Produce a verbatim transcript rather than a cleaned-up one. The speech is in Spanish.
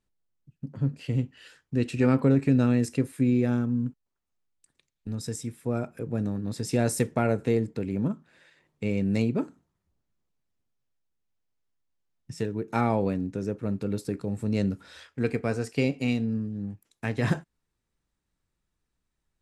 Ok. De hecho, yo me acuerdo que una vez que fui a, mm, no sé si fue, a- eh, bueno, no sé si hace parte del Tolima, eh, Neiva. Es el, Wi- ah, bueno, entonces de pronto lo estoy confundiendo. Lo que pasa es que en allá,